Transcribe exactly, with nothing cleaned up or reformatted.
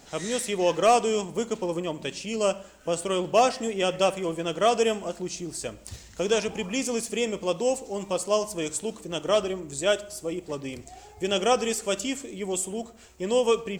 Обнес его оградою, выкопал в нем точило, построил башню и, отдав его виноградарям, отлучился. Когда же приблизилось время плодов, он послал своих слуг виноградарям взять свои плоды. Виноградари, схватив его слуг, иного при